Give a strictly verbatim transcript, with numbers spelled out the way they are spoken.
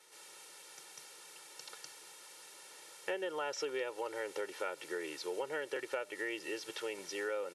And then lastly, we have one hundred thirty-five degrees. Well, one hundred thirty-five degrees is between zero and